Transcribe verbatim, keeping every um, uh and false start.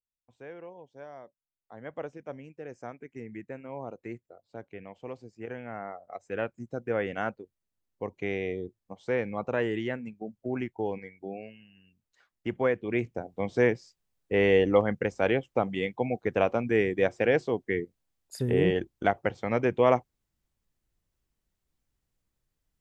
No sé, bro, o sea, a mí me parece también interesante que inviten nuevos artistas, o sea, que no solo se cierren a, a ser artistas de vallenato, porque, no sé, no atraerían ningún público, ningún tipo de turista. Entonces, eh, los empresarios también como que tratan de, de hacer eso, que Sí, eh, las personas de todas las